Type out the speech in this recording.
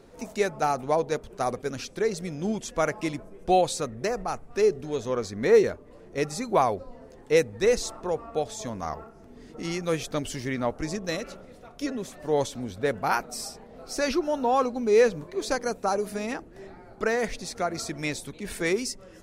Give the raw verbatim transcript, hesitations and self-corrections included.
que é dado ao deputado apenas três minutos para que ele possa debater duas horas e meia é desigual, é desproporcional. E nós estamos sugerindo ao presidente que nos próximos debates seja um monólogo mesmo, que o secretário venha, preste esclarecimentos do que fez,